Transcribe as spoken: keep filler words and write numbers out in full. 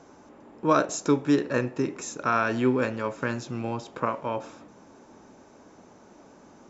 what stupid antics are you and your friends most proud of